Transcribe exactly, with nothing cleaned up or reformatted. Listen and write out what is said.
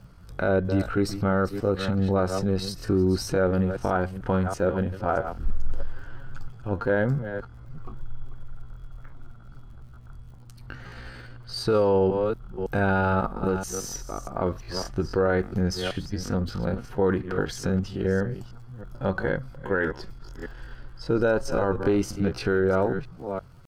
Uh, decrease my reflection glossiness to seventy-five point seven five. Okay. So uh, let's obviously the brightness should be something like forty percent here. Okay, great. So that's our base material.